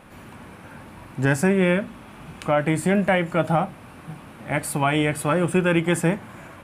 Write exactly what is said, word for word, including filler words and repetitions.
जैसे ये Cartesian type का था एक्स वाई एक्स वाई, उसी तरीके से